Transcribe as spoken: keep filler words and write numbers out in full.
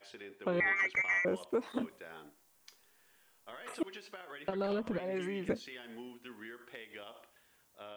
accident that we just pop up, float down. All right, so we're just about ready for coverage. You can see I moved the rear peg up.